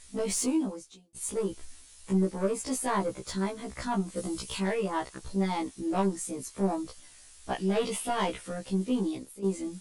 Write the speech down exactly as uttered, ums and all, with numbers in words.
No sooner was Jean asleep than the boys decided the time had come for them to carry out a plan long since formed, but laid aside for a convenient season.